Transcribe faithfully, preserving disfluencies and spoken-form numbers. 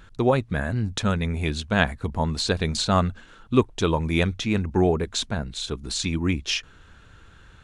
The white man, turning his back upon the setting sun, looked along the empty and broad expanse of the sea reach.